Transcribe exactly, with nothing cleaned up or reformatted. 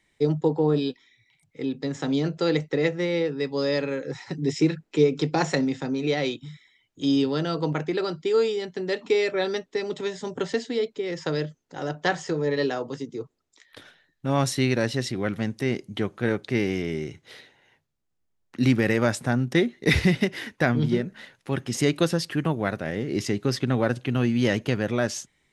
es un poco el, el pensamiento, el estrés de, de poder decir qué, qué pasa en mi familia y, y bueno, compartirlo contigo y entender que realmente muchas veces son procesos y hay que saber adaptarse o ver el lado positivo. No, sí, gracias. Igualmente, yo creo que liberé bastante Ujú. también, porque si hay cosas que uno guarda, ¿eh? Y si hay cosas que uno guarda, que uno vivía, hay que verlas